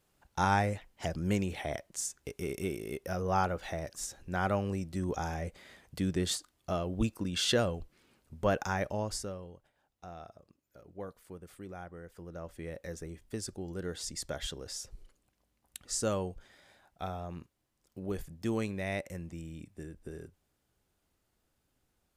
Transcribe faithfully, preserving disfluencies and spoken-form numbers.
I have many hats, it, it, it, a lot of hats. Not only do I do this uh, weekly show, but I also uh, work for the Free Library of Philadelphia as a physical literacy specialist. So um, with doing that and the, the, the